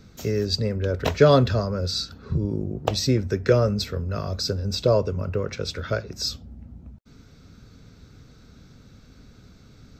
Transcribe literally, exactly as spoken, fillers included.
is named after John Thomas, who received the guns from Knox and installed them on Dorchester Heights.